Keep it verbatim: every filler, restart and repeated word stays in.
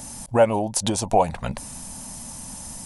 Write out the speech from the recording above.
Reynolds' disappointment.